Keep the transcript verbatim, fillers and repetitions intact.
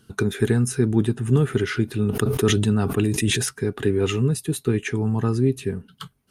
На Конференции будет вновь решительно подтверждена политическая приверженность устойчивому развитию.